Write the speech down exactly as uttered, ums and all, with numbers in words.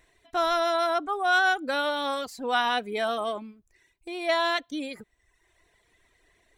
pobłogosławią, jakich